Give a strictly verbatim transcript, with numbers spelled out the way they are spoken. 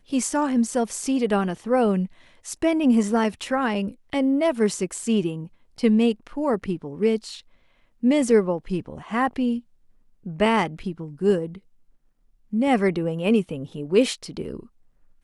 He saw himself seated on a throne, spending his life trying, and never succeeding, to make poor people rich, miserable people happy, bad people good, never doing anything he wished to do.